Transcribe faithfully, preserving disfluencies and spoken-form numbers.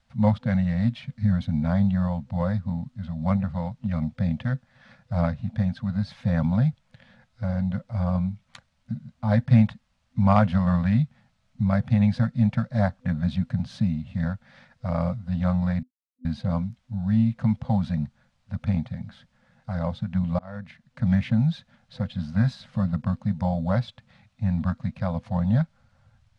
most any age. Here is a nine-year-old boy who is a wonderful young painter. Uh, he paints with his family, and um, I paint modularly. My paintings are interactive, as you can see here. Uh, the young lady is um, recomposing the paintings. I also do large commissions, such as this, for the Berkeley Bowl West in Berkeley, California.